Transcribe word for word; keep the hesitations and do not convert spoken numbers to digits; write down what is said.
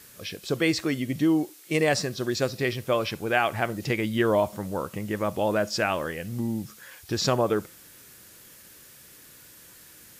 So basically, you could do, in essence, a resuscitation fellowship without having to take a year off from work and give up all that salary and move to some other